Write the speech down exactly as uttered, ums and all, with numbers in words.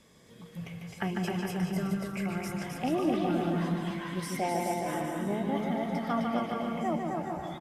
I just don't trust anyone who says I've never had humble help.